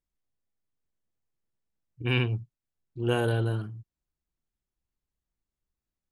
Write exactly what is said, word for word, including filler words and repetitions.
مم. لا لا لا.